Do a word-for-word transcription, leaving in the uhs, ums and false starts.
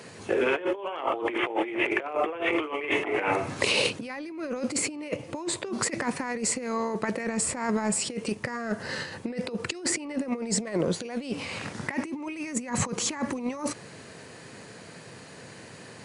Δεν μπορώ να πω ότι φοβήθηκα, απλά συγκλονίστηκα. Η άλλη μου ερώτηση είναι πώς το ξεκαθάρισε ο πατέρας Σάββας σχετικά με το ποιος είναι δαιμονισμένος. Δηλαδή, κάτι μου έλεγες για φωτιά που νιώθω.